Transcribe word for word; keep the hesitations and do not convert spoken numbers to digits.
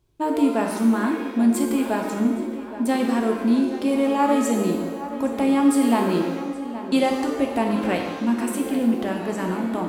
दैबाज्रुमा मोनसे दैबाज्रुम जाय भारतनि केरेला रायजोनि क'ट्टायाम जिल्लानि इरात्तुपेत्तानिफ्राय माखासे किल'मिटार गोजानाव दं।